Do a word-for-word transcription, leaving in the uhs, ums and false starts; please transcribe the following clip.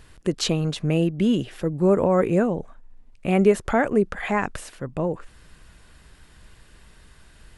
The change may be for good or ill, and is partly perhaps for both.